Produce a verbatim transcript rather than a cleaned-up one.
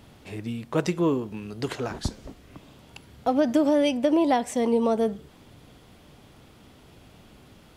हेरी कतिको दुःख लाग्छ? अब दुःख एकदमै लाग्छ नि म त